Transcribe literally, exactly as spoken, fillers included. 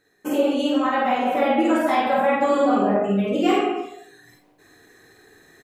इसके लिए हमारा बेनिफिट भी और साइड का इफेक्ट दोनों कम करती है, ठीक है।